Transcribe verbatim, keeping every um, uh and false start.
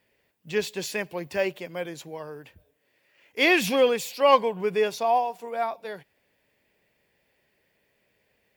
just to simply take Him at His word. Israel has struggled with this all throughout their